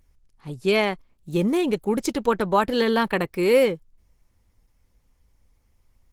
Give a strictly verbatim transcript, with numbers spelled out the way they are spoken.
ஐய, என்ன இங்க குடிச்சிட்டு போட்ட பாட்டில் எல்லாம் கிடக்கு?